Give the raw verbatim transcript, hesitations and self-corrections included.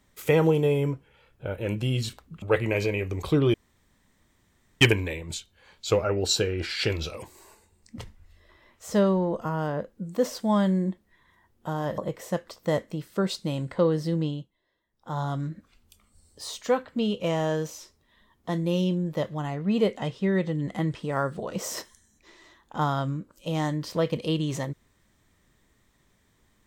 family name, uh, and these, recognize any of them clearly, given names. So I will say Shinzo. So uh, this one, uh, except that the first name, Koizumi, um, struck me as a name that when I read it, I hear it in an N P R voice. Um, and like an eighties N P R.